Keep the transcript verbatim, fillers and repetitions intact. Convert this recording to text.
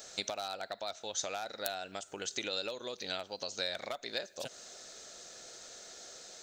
Y para la capa de fuego solar, al más puro estilo del Outlaw, tiene las botas de rapidez.